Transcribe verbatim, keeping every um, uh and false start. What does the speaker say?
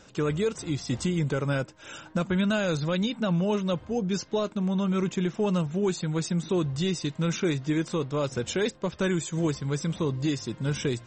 килогерц и в сети интернет. Напоминаю, звонить нам можно по бесплатному номеру телефона восемь восемьсот десять ноль шесть девятьсот двадцать шесть, повторюсь, восемь восемьсот десять ноль шесть